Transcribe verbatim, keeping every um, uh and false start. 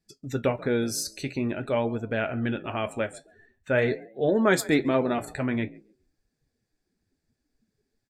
the Dockers kicking a goal with about a minute and a half left. They almost beat Melbourne after coming